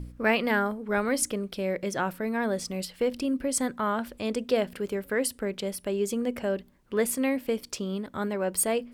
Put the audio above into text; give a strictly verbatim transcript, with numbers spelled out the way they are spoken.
Right now, Romer Skincare is offering our listeners fifteen percent off and a gift with your first purchase by using the code listener fifteen on their website,